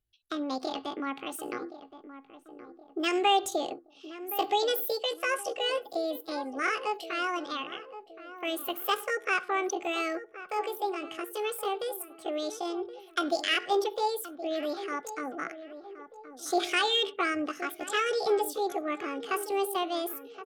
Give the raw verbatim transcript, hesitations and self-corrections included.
and make it a bit more personal. Number two, Sabrina's Secret Sauce to Growth is a lot of trial and error. For a successful platform to grow, focusing on customer service, curation, and the app interface really helped a lot. She hired from the hospitality industry to work on customer service,